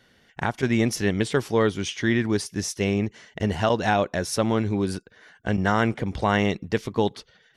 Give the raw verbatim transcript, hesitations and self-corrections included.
After the incident, Mister Flores was treated with disdain and held out as someone who was a non-compliant, difficult